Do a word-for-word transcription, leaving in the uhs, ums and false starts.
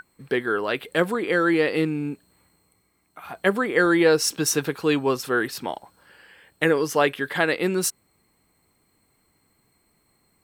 bigger. Like, every area in... Uh, every area specifically was very small. And it was like, you're kind of in this...